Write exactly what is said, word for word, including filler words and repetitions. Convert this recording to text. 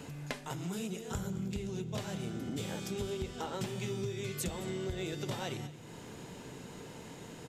А мы не ангелы, парень, нет, мы не ангелы, темные твари.